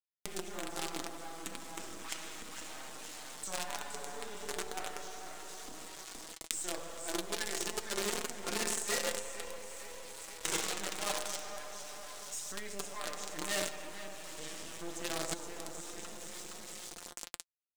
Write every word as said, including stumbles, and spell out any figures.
Freeze with arch, and then rotate on.